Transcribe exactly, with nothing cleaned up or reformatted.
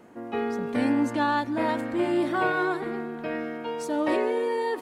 Some things got left behind, so if